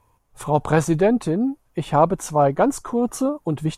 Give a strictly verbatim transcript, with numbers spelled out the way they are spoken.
Frau Präsidentin, ich habe zwei ganz kurze und wichtige